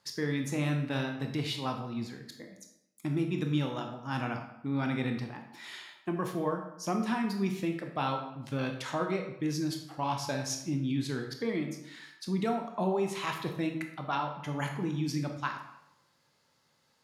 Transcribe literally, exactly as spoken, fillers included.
experience and the, the dish level user experience. And maybe the meal level, I don't know. We want to get into that. Number four, sometimes we think about the target business process in user experience, so we don't always have to think about directly using a platform.